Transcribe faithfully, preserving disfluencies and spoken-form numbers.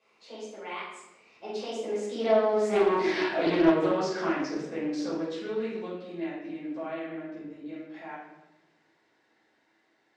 Chase the rats and chase the mosquitoes and uh, you know, those kinds of things. So it's really looking at the environment and the impact